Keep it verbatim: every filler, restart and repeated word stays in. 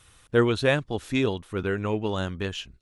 There was ample field for their noble ambition.